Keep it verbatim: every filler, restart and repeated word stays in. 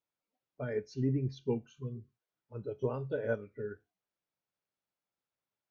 by its leading spokesman and Atlanta editor.